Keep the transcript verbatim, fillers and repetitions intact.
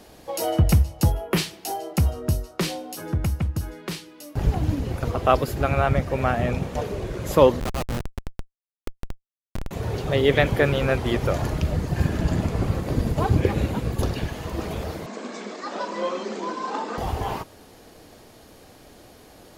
Kakatapos lang namin kumain. Sold out. May event kanina dito.